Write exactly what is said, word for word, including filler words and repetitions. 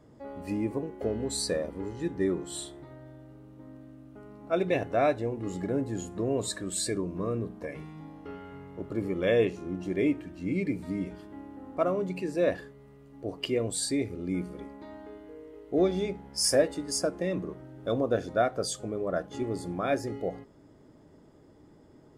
vivam como servos de Deus. A liberdade é um dos grandes dons que o ser humano tem. O privilégio e o direito de ir e vir para onde quiser, porque é um ser livre. Hoje, sete de setembro, é uma das datas comemorativas mais importantes